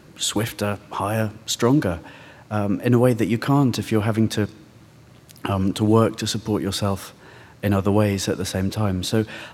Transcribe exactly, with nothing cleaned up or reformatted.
swifter, higher, stronger, um, in a way that you can't if you're having to um, to work to support yourself in other ways at the same time. So